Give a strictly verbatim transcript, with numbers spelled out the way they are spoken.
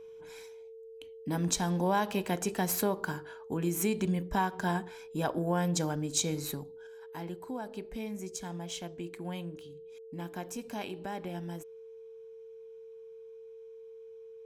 na mchango wake katika soka ulizidi mipaka ya uwanja wa michezo. Alikuwa kipenzi cha mashabiki wengi, na katika ibada ya mazishi